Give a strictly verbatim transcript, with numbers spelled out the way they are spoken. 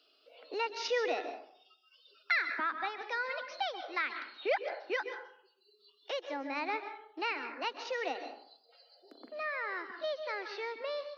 Let's shoot it. I thought they were going extinct like. Yup, yup. It don't matter. Now, let's shoot it. No, please don't shoot me.